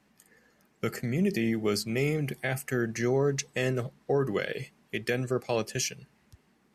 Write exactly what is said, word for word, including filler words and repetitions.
The community was named after George N. Ordway, a Denver politician.